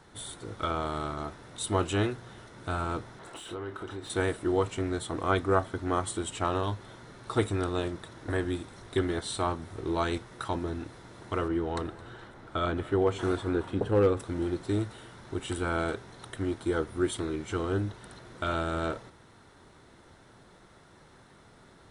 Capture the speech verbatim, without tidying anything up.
uh, smudging. Uh, so let me quickly say, if you're watching this on iGraphic Masters channel, click in the link, maybe give me a sub, like, comment, whatever you want. Uh, and if you're watching this on the tutorial community, which is a community I've recently joined, uh,